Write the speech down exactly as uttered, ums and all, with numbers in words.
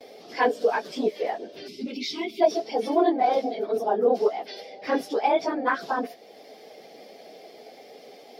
kannst du aktiv werden. Über die Schaltfläche Personen melden in unserer Logo-App kannst du Eltern, Nachbarn,